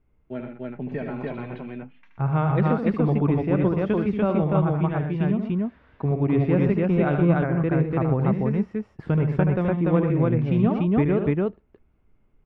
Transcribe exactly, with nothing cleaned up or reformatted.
Bueno, bueno, funciona, funciona más o menos. Ajá, eso sí, como curiosidad, porque yo sí he estado como más afín al chino. Como curiosidad, sé que algunos caracteres japoneses son exactamente iguales iguales en chino, pero